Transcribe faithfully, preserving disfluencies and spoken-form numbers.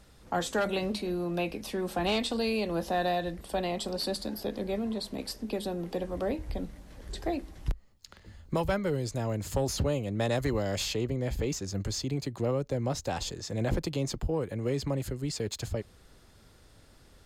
are struggling to make it through financially, and with that added financial assistance that they're given, just makes gives them a bit of a break, and it's great. Movember is now in full swing, and men everywhere are shaving their faces and proceeding to grow out their mustaches in an effort to gain support and raise money for research to fight